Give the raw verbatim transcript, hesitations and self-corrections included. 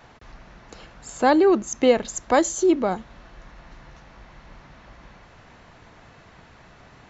салют сбер спасибо